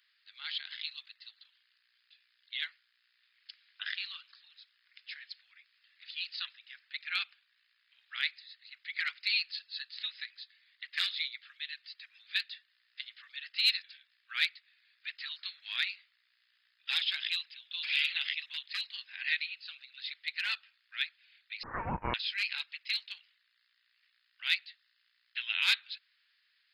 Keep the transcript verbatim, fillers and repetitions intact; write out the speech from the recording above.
the masha achilo v'tiltul. Here, achilo includes transporting. If you eat something, you have to pick it up, right? You pick it up to eat. So it's two things. It tells you you're permitted to move it, and you're permitted to eat it, right? V'tiltul, why? Masha achil tiltul, ve'ein achil bo tiltul. How do you eat something unless you pick it up, right? Asri al v'tiltul, right?